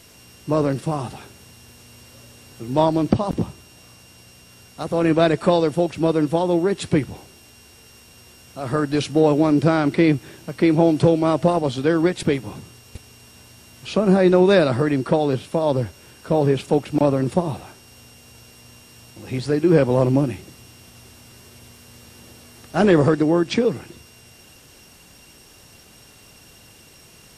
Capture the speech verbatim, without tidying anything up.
mother and father. It was mom and papa. I thought anybody called their folks mother and father rich people. I heard this boy one time, came, I came home and told my papa, I said, they're rich people. Son, how you know that? I heard him call his father, call his folks mother and father. Well, he said, they do have a lot of money. I never heard the word children.